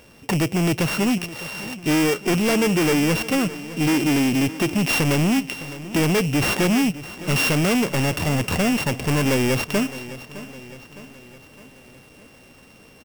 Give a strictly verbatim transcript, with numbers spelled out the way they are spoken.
complètement métaphorique. Et au-delà même de l'ayahuasca, les, les, les techniques chamaniques permettent de soigner un chaman en entrant en transe, en prenant de l'ayahuasca,